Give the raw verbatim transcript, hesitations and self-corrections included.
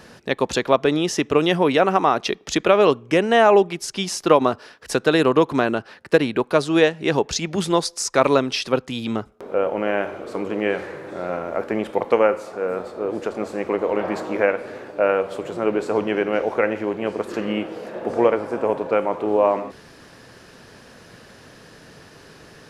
Jako překvapení si pro něho Jan Hamáček připravil genealogický strom, chcete-li rodokmen, který dokazuje jeho příbuznost s Karlem čtvrtým. On je samozřejmě aktivní sportovec, účastnil se několika olympijských her. V současné době se hodně věnuje ochraně životního prostředí, popularizaci tohoto tématu a